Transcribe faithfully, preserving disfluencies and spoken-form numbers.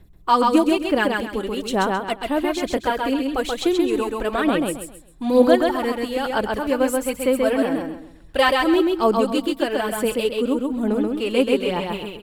औद्योगिक क्रांतीपूर्वीच्या अठराव्या शतकातील पश्चिम युरोपप्रमाणेच मोगल भारतीय अर्थव्यवस्थेचे वर्णन प्राथमिक औद्योगिकीकरणाचे एक रूप म्हणून केले गेले आहे.